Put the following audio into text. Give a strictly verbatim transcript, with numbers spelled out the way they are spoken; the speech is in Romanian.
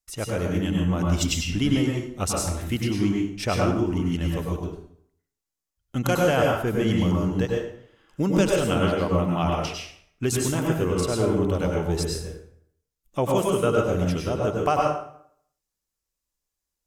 ția care vine în urma disciplinei, a sacrificiului și a lucrului bine făcut. În cartea Femei mărunte, un personaj, doamna Marci, le spunea fetelor sale următoarea poveste. Au fost odată ca niciodată pat